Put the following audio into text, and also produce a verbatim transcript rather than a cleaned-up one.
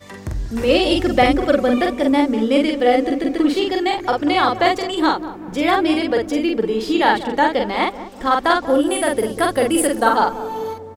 में इक बैंक प्रबंधक कन्नै मिलने दे परैंत्त खुशी कन्नै अपने आपै च निं हा, जेह्ड़ा मेरे बच्चे दी बदेशी राश्ट्रता कन्नै खाता खोह्लने दा तरीका कड्ढी सकदा हा।